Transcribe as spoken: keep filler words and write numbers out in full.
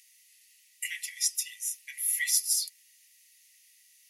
clenching his teeth and fists.